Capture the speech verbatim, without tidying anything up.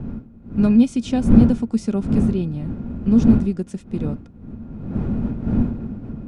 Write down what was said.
Но мне сейчас не до фокусировки зрения, нужно двигаться вперед.